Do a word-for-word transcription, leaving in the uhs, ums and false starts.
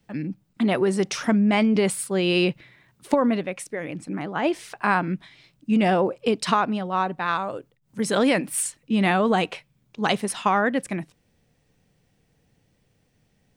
Um, and it was a tremendously formative experience in my life. Um, you know, it taught me a lot about resilience, you know, like life is hard. It's going to